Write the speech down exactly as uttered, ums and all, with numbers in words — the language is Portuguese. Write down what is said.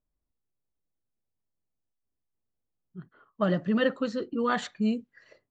Olha, a primeira coisa, eu acho que